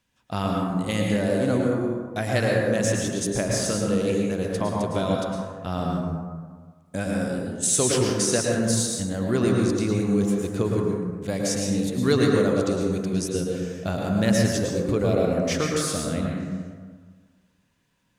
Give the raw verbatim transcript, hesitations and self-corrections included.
Um, and, uh, you know, I had a message this past Sunday that I talked about um, uh, social acceptance, and I really was dealing with the COVID vaccine. Really what I was dealing with was the uh, message that we put out on our church sign.